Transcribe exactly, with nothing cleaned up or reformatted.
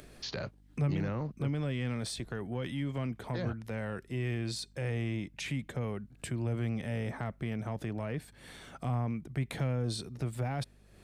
step. Let me, you know? Let me let you in on a secret. What you've uncovered yeah. there is a cheat code to living a happy and healthy life, um, because the vast